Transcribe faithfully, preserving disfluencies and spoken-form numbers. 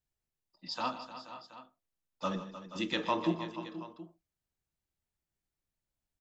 C'est ça. Ça veut dire qu'elle prend tout.